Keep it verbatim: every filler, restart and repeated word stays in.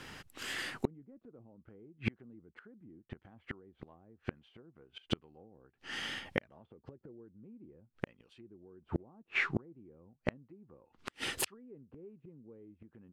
When you get to the home page, you can leave a tribute to Pastor Ray's life and service to the Lord. And also click the word media, and you'll see the words Watch, Radio, and Devo. Three engaging ways you can